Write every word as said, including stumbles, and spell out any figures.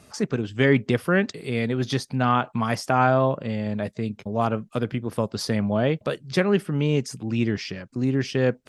but it was very different and it was just not my style. And I think a lot of other people felt the same way. But generally for me, it's leadership. Leadership